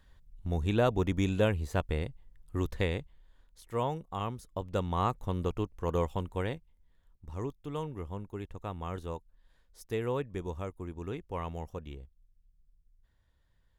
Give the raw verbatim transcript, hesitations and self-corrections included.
মহিলা body builder হিচাপে ৰুথে strong arms of the মা খণ্ডটোত প্ৰদৰ্শন কৰে, ভাৰোত্তোলন গ্ৰহণ কৰি থকা মাৰ্জক ষ্টেৰইড ব্যৱহাৰ কৰিবলৈ পৰামৰ্শ দিয়ে।